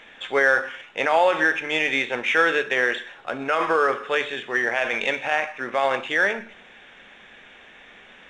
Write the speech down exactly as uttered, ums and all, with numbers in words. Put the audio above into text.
where in all of your communities, I'm sure that there's a number of places where you're having impact through volunteering.